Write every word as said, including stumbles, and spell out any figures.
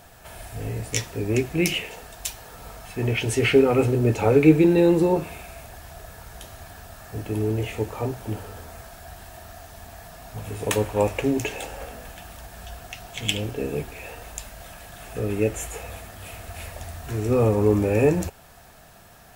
Nee, ist nicht beweglich. Das finde ich schon sehr schön, alles mit Metallgewinde und so. Und den nur nicht vor Kanten. Was es aber gerade tut. Moment, Erik. So, jetzt. So, Moment.